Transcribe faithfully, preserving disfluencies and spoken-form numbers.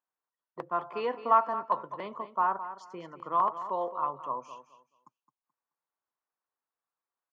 De parkearplakken op it winkelpark steane grôtfol auto's.